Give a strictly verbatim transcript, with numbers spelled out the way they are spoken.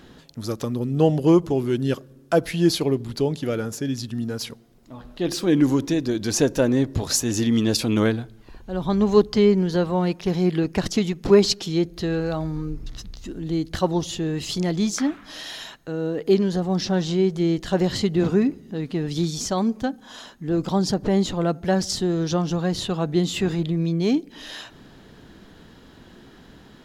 Nous vous attendons nombreux pour venir appuyer sur le bouton qui va lancer les illuminations. Alors, quelles sont les nouveautés de, de cette année pour ces illuminations de Noël ? Alors en nouveauté, nous avons éclairé le quartier du Pouech qui est euh, en, les travaux se finalisent euh, et nous avons changé des traversées de rue euh, vieillissantes. Le grand sapin sur la place Jean Jaurès sera bien sûr illuminé.